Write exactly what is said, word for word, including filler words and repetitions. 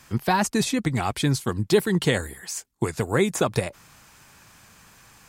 and fastest shipping options from different carriers with rates up to